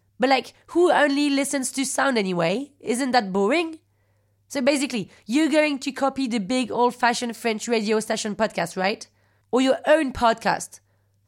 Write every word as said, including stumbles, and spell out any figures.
But like, who only listens to sound anyway? Isn't that boring? So basically, you're going to copy the big old-fashioned French radio station podcast, right? Or your own podcast.